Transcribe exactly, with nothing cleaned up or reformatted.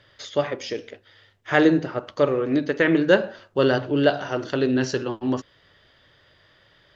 صاحب شركة، هل انت هتقرر ان انت تعمل ده ولا هتقول لا هنخلي الناس اللي هم